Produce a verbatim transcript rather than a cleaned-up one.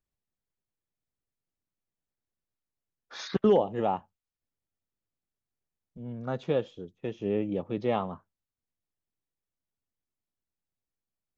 失落是吧？嗯，那确实确实也会这样了。